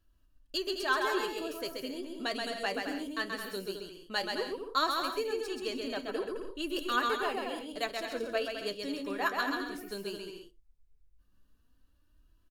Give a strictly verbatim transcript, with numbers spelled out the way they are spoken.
ఇది చాలా ఎక్కువ శక్తిని మరియు పరిధిని అందిస్తుంది మరియు ఆ స్థితి నుంచి గెంతినప్పుడు ఇది ఆటగాడిని రక్షకుడిపై ఎత్తుని కూడా అనుమతిస్తుంది.